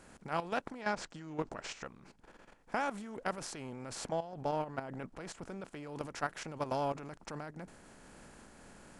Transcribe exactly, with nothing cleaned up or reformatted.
Now let me ask you a question. Have you ever seen a small bar magnet placed within the field of attraction of a large electromagnet?